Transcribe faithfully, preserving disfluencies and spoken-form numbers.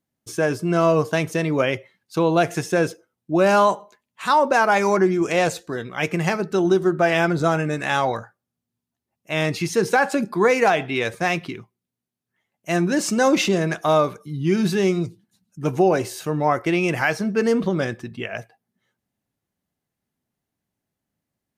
says, no, thanks anyway. So Alexa says, well, how about I order you aspirin? I can have it delivered by Amazon in an hour. And she says, that's a great idea. Thank you. And this notion of using the voice for marketing, it hasn't been implemented yet.